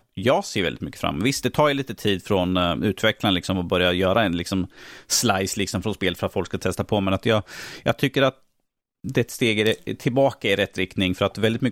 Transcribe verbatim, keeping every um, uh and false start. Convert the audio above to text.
jag ser väldigt mycket fram. Visst, det tar ju lite tid från uh, utvecklaren liksom, att börja göra en liksom, slice liksom, från spel för att folk ska testa på. Men att jag, jag tycker att det steg är tillbaka i rätt riktning, för att väldigt mycket